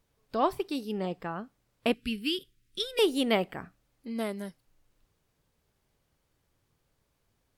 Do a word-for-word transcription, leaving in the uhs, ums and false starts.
Τόθηκε γυναίκα επειδή είναι γυναίκα. Ναι, ναι.